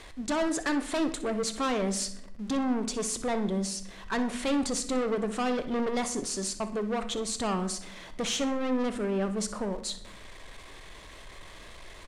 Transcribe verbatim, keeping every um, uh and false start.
Dulls and faint were his fires, dimmed his splendours, and fainter still were the violet luminescences of the watching stars, the shimmering livery of his court.